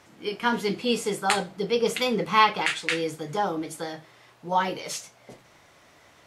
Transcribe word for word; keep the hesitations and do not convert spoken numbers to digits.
it comes in pieces. The, the biggest thing, the pack actually, is the dome. It's the widest.